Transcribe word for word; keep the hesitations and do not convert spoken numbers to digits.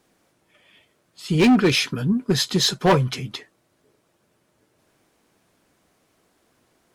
The Englishman was disappointed.